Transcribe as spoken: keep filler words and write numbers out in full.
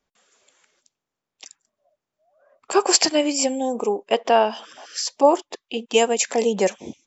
как установить земную игру это спорт и девочка лидер